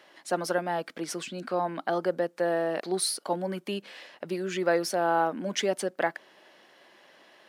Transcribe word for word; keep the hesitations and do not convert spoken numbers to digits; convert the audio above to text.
samozrejme aj k príslušníkom el gé bé té plus komunity. Využívajú sa mučiace praktiky.